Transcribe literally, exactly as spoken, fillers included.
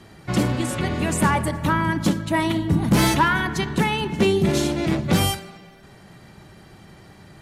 Do you split your sides at Pontchartrain, Pontchartrain Beach?